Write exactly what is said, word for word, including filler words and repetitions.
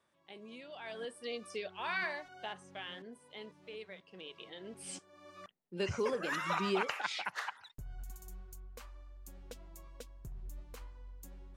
And you are listening to our best friends and favorite comedians, the Cooligans, bitch.